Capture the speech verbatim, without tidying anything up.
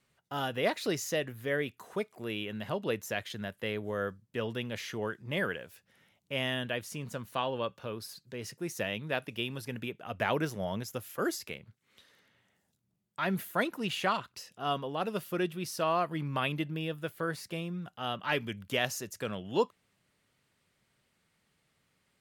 Uh, they actually said very quickly in the Hellblade section that they were building a short narrative. And I've seen some follow-up posts basically saying that the game was going to be about as long as the first game. I'm frankly shocked. Um, a lot of the footage we saw reminded me of the first game. Um, I would guess it's going to look